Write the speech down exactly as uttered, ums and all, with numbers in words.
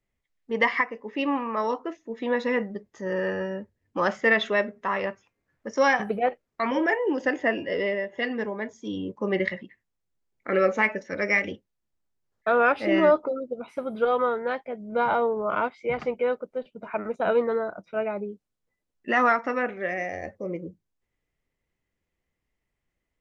بيضحكك، وفي مواقف وفي مشاهد بت مؤثرة شوية بتعيطي. بس هو بجد. عموما مسلسل آه، فيلم رومانسي كوميدي خفيف، انا بنصحك تتفرجي عليه. انا ما اعرفش ان آه، هو كوميدي، بحسبه دراما وانها كانت بقى وما اعرفش ايه، عشان كده ما كنتش متحمسه قوي ان انا اتفرج عليه. لا هو يعتبر آه، كوميدي.